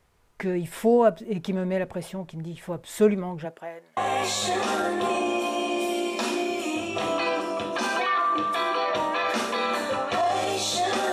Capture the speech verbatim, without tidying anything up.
qu'il faut, et qui me met la pression, qui me dit qu'il faut absolument que j'apprenne.